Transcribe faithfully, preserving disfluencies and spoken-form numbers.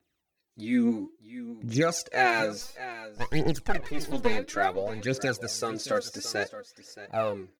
You, you, just as, as it's a pretty peaceful day of travel, and just as the sun starts to set, um,